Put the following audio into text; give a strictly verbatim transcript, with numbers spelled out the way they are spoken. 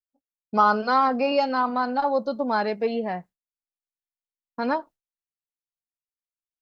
मानना आगे या ना मानना वो तो तुम्हारे पे ही है है ना।